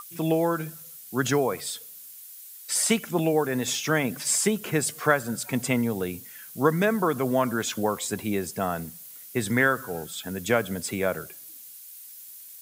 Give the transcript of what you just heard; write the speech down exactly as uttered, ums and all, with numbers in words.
the Lord, rejoice. Seek the Lord in his strength. Seek his presence continually. Remember the wondrous works that he has done, his miracles and the judgments he uttered.